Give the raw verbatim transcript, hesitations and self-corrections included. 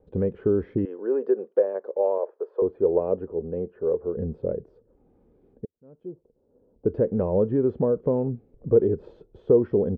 to make sure she really didn't back off the sociological nature of her insights. It's not just the technology of the smartphone, but its social